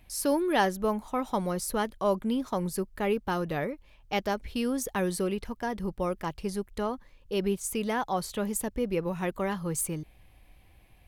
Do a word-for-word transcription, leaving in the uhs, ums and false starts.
Song ৰাজবংশৰ সময়ছোৱাত অগ্নিসংযোগকাৰী powder, এটা ফিউজ আৰু জ্বলি থকা ধূপৰ কাঠিযুক্ত এবিধ চিলা অস্ত্ৰ হিচাপে ব্যৱহাৰ কৰা হৈছিল।